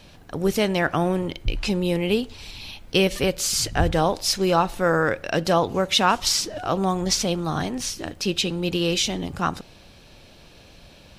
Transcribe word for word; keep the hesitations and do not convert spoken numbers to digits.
within their own community. If it's adults, we offer adult workshops along the same lines, uh, teaching mediation and conflict.